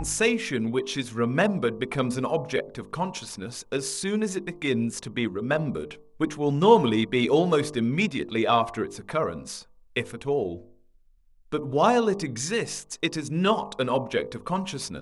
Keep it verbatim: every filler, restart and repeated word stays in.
Sensation which is remembered becomes an object of consciousness as soon as it begins to be remembered, which will normally be almost immediately after its occurrence, if at all. But while it exists, it is not an object of consciousness.